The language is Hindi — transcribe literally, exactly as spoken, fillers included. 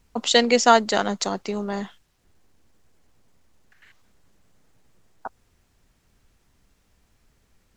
ऑप्शन के साथ जाना चाहती हूँ मैं।